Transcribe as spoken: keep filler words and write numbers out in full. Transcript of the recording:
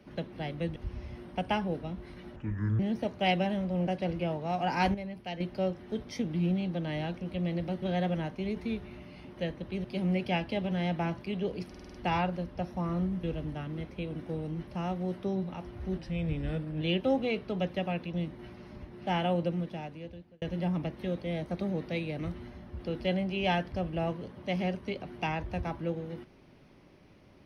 Subscriber पता होगा, subscriber उनका चल गया होगा। और आज मैंने तारीख का कुछ भी नहीं बनाया क्योंकि मैंने बस वगैरह बनाती रही थी रेसिपी कि हमने क्या क्या बनाया। बाकी जो इफ्तार दस्तरखान जो रमज़ान में थे उनको था वो तो आप पूछे ही नहीं ना, लेट हो गए। एक तो बच्चा पार्टी में सारा उधम मचा दिया, तो इस वजह से जहाँ बच्चे होते हैं ऐसा तो होता ही है ना। तो चलें जी, आज का ब्लॉग सहर से इफ्तार तक आप लोगों को